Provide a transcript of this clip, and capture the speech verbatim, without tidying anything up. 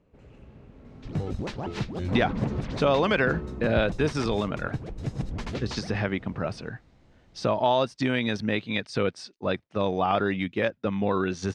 Yeah. So a limiter, uh, this is a limiter. It's just a heavy compressor. So all it's doing is making it so it's like the louder you get, the more resistance